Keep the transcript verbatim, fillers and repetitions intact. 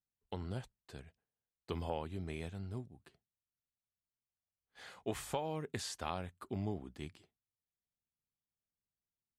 och nötter, de har ju mer än nog. Och far är stark och modig.